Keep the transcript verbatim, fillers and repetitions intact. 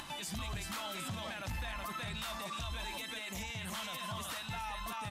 It's more they known. Matter of fact, but they love her. Better get that hand, hunter. It's that live with that